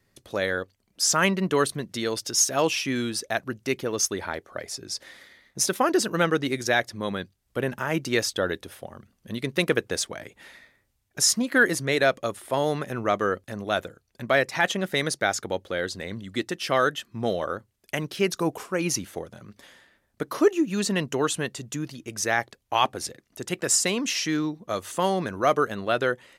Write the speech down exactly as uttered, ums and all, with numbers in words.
player signed endorsement deals to sell shoes at ridiculously high prices. And Stefan doesn't remember the exact moment, but an idea started to form. And you can think of it this way. A sneaker is made up of foam and rubber and leather. And by attaching a famous basketball player's name, you get to charge more, and kids go crazy for them. But could you use an endorsement to do the exact opposite? To take the same shoe of foam and rubber and leather